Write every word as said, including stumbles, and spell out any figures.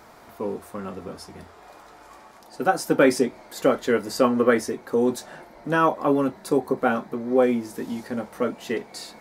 for, for another verse again. So that's the basic structure of the song, the basic chords. Now I want to talk about the ways that you can approach it